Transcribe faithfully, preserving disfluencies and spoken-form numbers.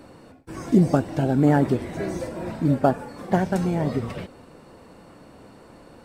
Impactada me hallo. Impactada me hallo.